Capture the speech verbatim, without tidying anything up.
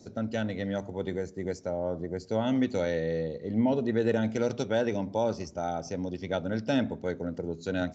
tanti anni che mi occupo di, questi, di, questo, di questo ambito e il modo di vedere anche l'ortopedica un po' si, sta, si è modificato nel tempo, poi con l'introduzione anche